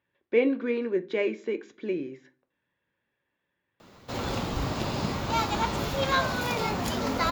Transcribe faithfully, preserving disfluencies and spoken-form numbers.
Bin green with J six, please.